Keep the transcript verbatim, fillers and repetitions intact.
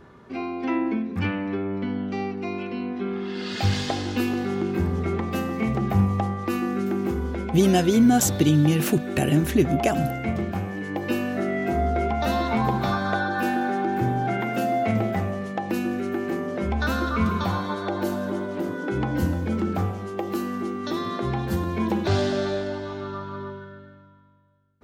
Vina Vina springer fortare än flugan.